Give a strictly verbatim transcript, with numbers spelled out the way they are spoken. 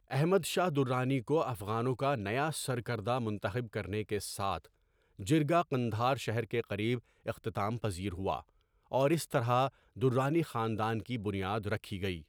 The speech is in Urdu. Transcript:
احمد شاہ درانی کو افغانوں کا نیا سرکردہ منتخب کرنے کے ساتھ، جرگہ قندھار شہر کے قریب اختتام پذیر ہوا اور اس طرح درانی خاندان کی بنیاد رکھی گئی۔